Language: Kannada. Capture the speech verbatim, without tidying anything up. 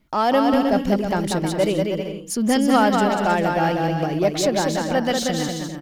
ಆರಂಭಿಕ ಫಲಿತಾಂಶವೆಂದರೆ ಸುಧನ್ವಾರ್ಜುನ ಕಾಳಗ ಎಂಬ ಯಕ್ಷಗಾನ ಪ್ರದರ್ಶನ.